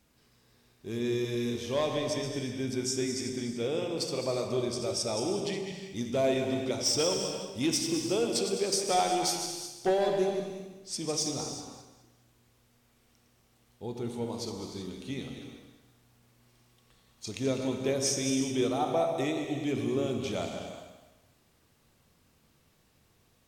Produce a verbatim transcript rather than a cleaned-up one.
E jovens entre dezesseis e trinta anos, trabalhadores da saúde e da educação e estudantes universitários podem se vacinar. Outra informação que eu tenho aqui, ó. Isso aqui acontece em Uberaba e Uberlândia.